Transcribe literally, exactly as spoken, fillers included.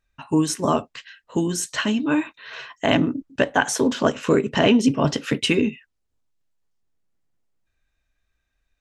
hose lock, hose timer. Um, but that sold for like forty pounds. He bought it for two.